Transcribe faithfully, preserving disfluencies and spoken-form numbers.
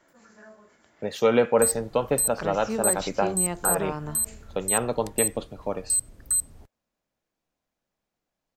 Resuelve por ese entonces trasladarse a la capital, Madrid, soñando con tiempos mejores.